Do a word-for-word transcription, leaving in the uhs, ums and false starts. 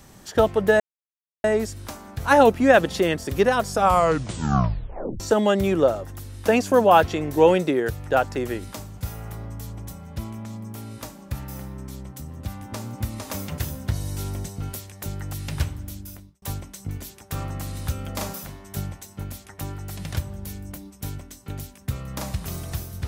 couple days. I hope you have a chance to get outside with someone you love. Thanks for watching Growing Deer dot T V.